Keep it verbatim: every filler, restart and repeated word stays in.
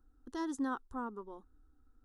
but that is not probable.